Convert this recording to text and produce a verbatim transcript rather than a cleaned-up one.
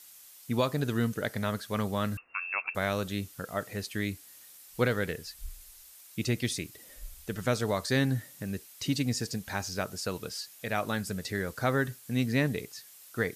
You walk into the room for Economics one oh one, biology, or art history, whatever it is. You take your seat. The professor walks in, and the teaching assistant passes out the syllabus. It outlines the material covered and the exam dates. Great.